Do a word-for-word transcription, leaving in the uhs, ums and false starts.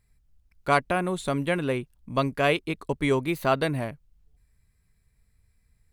ਕਾਟਾ ਨੂੰ ਸਮਝਣ ਲਈ ਬੰਕਾਈ ਇੱਕ ਉਪਯੋਗੀ ਸਾਧਨ ਹੈ।